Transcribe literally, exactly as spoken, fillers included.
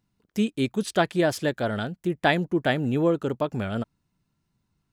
ती एकूच टांकी आसल्या कारणान ती टायम टू टायम निवळ करपाक मेळना.